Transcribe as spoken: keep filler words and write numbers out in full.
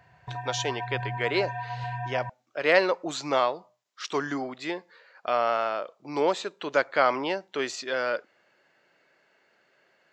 отношение к этой горе, я реально узнал, что люди э, носят туда камни, то есть... Э,